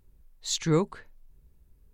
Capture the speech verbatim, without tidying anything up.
stroke